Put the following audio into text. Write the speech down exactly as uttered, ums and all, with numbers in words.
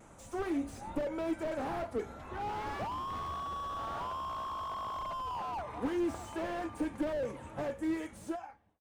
streets that made that happen. We stand today at the exact